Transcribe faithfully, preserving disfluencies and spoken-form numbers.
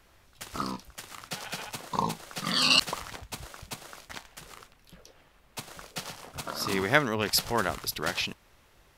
See, we haven't really explored out this direction.